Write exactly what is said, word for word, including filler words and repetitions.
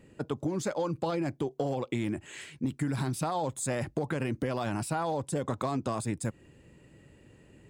kun se on painettu all in, niin kyllähän sä oot se pokerin pelaajana, sä oot se, joka kantaa siitä se